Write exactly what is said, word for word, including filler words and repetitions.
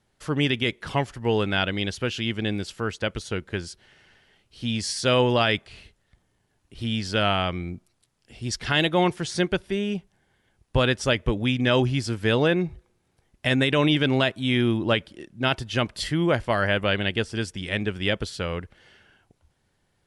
for me to get comfortable in that. I mean, especially even in this first episode, because he's so like he's um he's kind of going for sympathy, but it's like, but we know he's a villain, and they don't even let you, like, not to jump too far ahead, but I mean, I guess it is the end of the episode.